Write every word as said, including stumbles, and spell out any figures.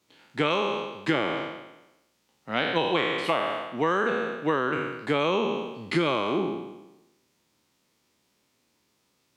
Go, go. All right? Oh, wait, sorry. Word, word, go, go.